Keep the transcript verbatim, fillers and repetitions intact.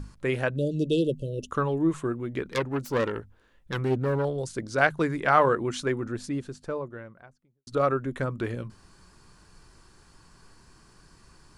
They had known the date upon which Colonel Rufford would get Edward's letter, and they had known almost exactly the hour at which they would receive his telegram asking his daughter to come to him.